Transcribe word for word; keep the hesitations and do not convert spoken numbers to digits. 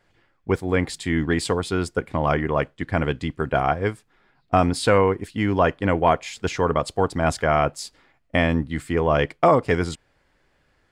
with links to resources that can allow you to like do kind of a deeper dive. Um, so if you like, you know, watch the short about sports mascots and you feel like, oh, okay, this is